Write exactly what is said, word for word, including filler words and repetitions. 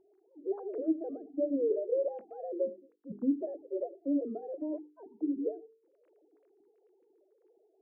La presa más duradera para los hititas era, sin embargo, Asiria.